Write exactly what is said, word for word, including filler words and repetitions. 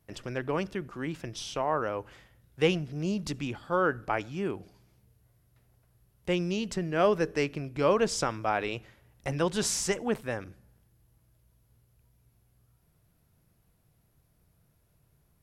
when they're going through grief and sorrow, they need to be heard by you. They need to know that they can go to somebody and they'll just sit with them.